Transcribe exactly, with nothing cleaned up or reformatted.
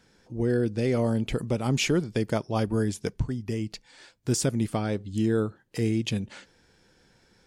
where they are in ter- but I'm sure that they've got libraries that predate the seventy-five year age. And